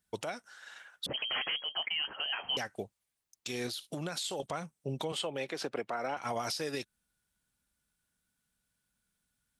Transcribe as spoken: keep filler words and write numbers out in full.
Yaco, que es una sopa, un consomé que se prepara a base de